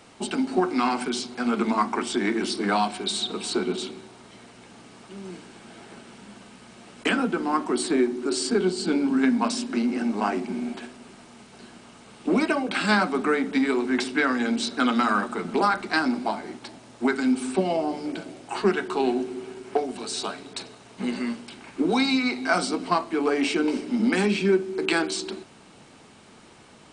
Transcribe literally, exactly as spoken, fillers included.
The most important office in a democracy is the office of citizen. In a democracy, the citizenry must be enlightened. We don't have a great deal of experience in America, black and white, with informed, critical oversight. Mm-hmm. We, as a population, measured against